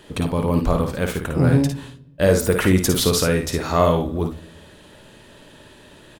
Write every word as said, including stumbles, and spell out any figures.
talking about one part of Africa, mm-hmm. right? As the creative society, how would